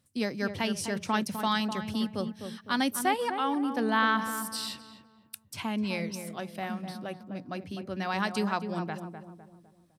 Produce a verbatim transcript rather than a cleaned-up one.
your your, your place. Your you're trying to find your people. your people. And I'd and say I'd only the last ten years I found like my, my people. Now I do have one best